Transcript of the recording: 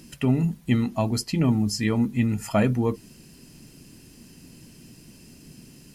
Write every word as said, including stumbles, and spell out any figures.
Stiftung im Augustinermuseum in Freiburg